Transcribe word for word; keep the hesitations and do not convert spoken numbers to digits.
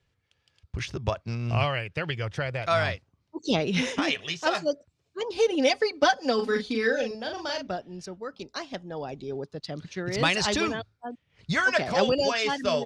Push the button. All right, there we go. Try that. All now. right. Okay. Hi, Lisa. I was like, I'm hitting every button over here, and none of my buttons are working. I have no idea what the temperature it's is. Minus two. You're okay, in a cold place, though.